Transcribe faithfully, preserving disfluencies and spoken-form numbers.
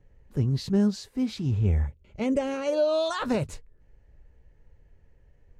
Things smells fishy here, and I love it!